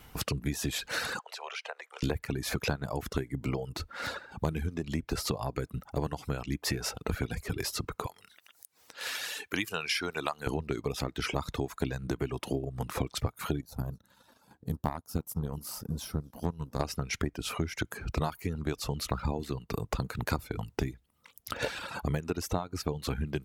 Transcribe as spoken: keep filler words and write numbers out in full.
und wie sich, und sie wurde ständig mit Leckerlis für kleine Aufträge belohnt. Meine Hündin liebt es zu arbeiten, aber noch mehr liebt sie es, dafür Leckerlis zu bekommen. Wir liefen eine schöne lange Runde über das alte Schlachthofgelände, Velodrom und Volkspark Friedrichshain. Im Park setzten wir uns ins Schönbrunn und aßen ein spätes Frühstück. Danach gingen wir zu uns nach Hause und tranken Kaffee und Tee. Am Ende des Tages war unsere Hündin